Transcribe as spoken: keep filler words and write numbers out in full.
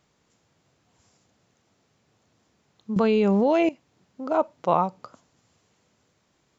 боевой гопак